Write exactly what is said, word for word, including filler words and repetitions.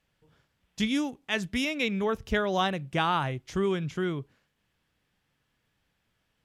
Do you, as being a North Carolina guy, true and true,